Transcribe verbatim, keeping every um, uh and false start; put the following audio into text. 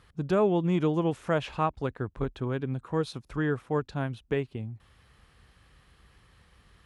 The dough will need a little fresh hop liquor put to it in the course of three or four times baking.